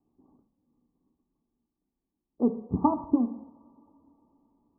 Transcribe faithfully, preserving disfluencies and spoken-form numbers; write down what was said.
It's tough to